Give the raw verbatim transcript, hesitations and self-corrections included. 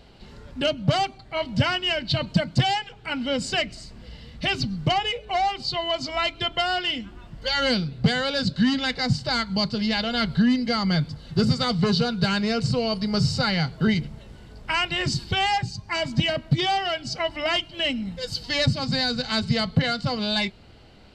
The book of Daniel chapter ten and verse six. His body also was like the barley. Beryl. Beryl is green like a stark bottle. He had on a green garment. This is a vision Daniel saw of the Messiah. Read. And his face as the appearance of lightning. His face was as, as the appearance of lightning.